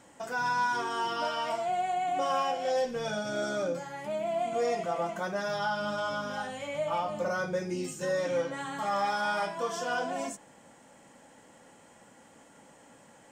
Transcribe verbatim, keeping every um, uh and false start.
Malene Wenga bakana Abraham misère Atoshamis